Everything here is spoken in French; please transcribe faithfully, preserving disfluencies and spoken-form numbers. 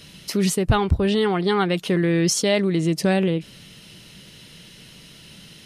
Ou je sais pas, un projet en lien avec le ciel ou les étoiles. Et...